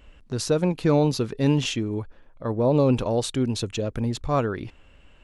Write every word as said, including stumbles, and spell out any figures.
The seven kilns of Enshu are well known to all students of Japanese pottery.